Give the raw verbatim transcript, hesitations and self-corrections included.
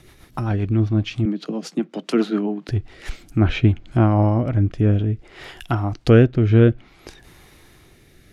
A jednoznačně mi to vlastně potvrzují ty naši uh, rentiéři. A to je to, že